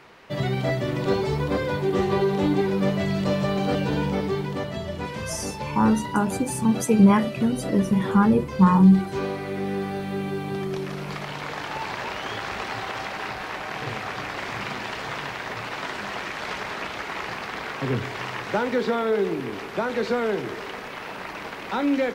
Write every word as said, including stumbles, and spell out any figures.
This has also some significance as a honey plant. Okay. Dankeschön, Dankeschön. Ange